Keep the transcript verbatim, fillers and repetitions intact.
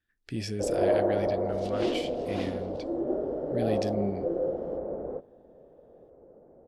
pieces, I, I really didn't know much and really didn't